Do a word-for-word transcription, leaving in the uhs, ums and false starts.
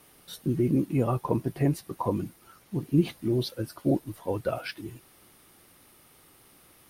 wegen ihrer Kompetenz bekommen und nicht bloß als Quotenfrau dastehen.